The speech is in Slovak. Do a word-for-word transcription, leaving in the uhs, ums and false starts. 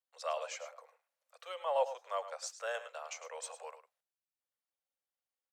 Zálešákom. A tu je malá ochutnávka z tém nášho rozhovoru.